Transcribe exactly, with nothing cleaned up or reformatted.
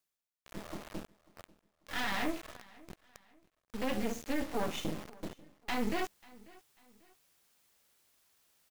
and the distal portion. And this